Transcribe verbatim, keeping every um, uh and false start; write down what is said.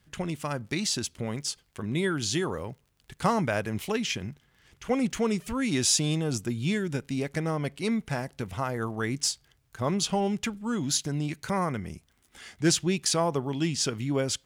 twenty-five basis points from near zero to combat inflation, twenty twenty-three is seen as the year that the economic impact of higher rates comes home to roost in the economy. This week saw the release of U S